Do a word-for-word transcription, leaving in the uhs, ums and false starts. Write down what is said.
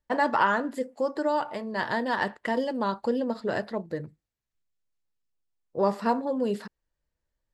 انا بقى عندي القدرة ان انا اتكلم مع كل مخلوقات ربنا وافهمهم ويفهموا.